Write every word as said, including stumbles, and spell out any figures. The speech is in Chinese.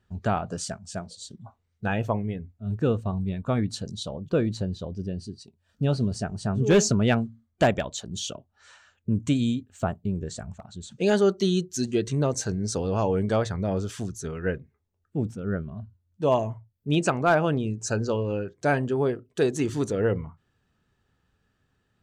很大的想象是什么？哪一方面？嗯，各方面。关于成熟，对于成熟这件事情，你有什么想象？你觉得什么样代表成熟？你第一反应的想法是什么？应该说，第一直觉听到成熟的话，我应该会想到的是负责任。负责任吗？对啊，你长大以后，你成熟了，当然就会对自己负责任嘛。